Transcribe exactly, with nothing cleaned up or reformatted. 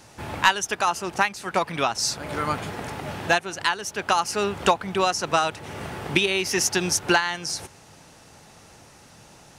Alistair Castle, thanks for talking to us. Thank you very much. That was Alistair Castle talking to us about B A E Systems' plans